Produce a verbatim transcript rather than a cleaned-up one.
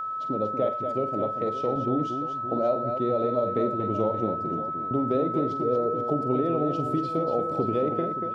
Maar dat krijg je terug en dat geeft zo'n boost om elke keer alleen maar betere bezorgingen te doen. We doen wekelijks, uh, controleren we onze fietsen op gebreken.